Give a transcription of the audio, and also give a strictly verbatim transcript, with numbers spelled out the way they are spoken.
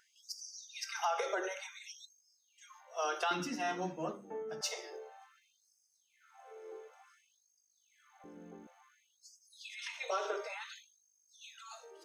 इसके आगे बढ़ने के भी जो चांसेस हैं वो बहुत अच्छे हैं। बात करते हैं